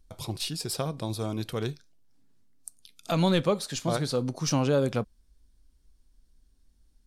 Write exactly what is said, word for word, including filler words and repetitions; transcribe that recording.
apprenti, c'est ça, dans un étoilé? À mon époque, parce que je pense ouais. que ça a beaucoup changé avec la...